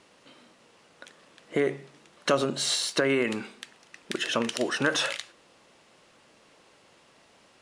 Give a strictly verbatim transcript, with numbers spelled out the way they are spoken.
it doesn't stay in, which is unfortunate.